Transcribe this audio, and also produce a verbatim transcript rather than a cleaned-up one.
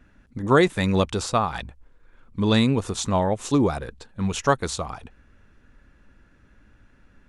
The gray thing leapt aside. M'Ling with a snarl flew at it and was struck aside.